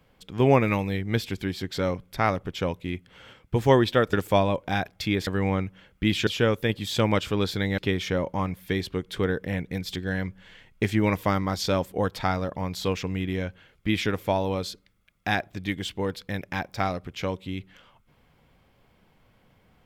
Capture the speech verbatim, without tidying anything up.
the one and only Mister three sixty, Tyler Pacholke. Before we start, there to follow at T S everyone. Be sure to show. Thank you so much for listening to K Show on Facebook, Twitter, and Instagram. If you want to find myself or Tyler on social media, be sure to follow us at the Duke of Sports and at Tyler Pacholke.